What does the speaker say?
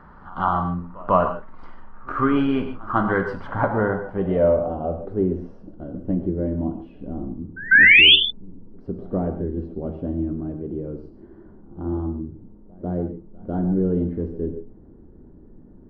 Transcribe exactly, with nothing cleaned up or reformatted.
Um, but pre one hundred subscriber video, uh, please, uh, thank you very much. Um, if you subscribed or just watched any of my videos, um, I, I'm really interested